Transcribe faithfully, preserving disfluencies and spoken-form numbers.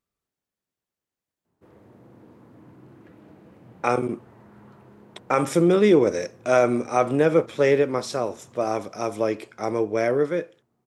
I'm I'm familiar with it. Um, I've never played it myself, but I've I've like I'm aware of it.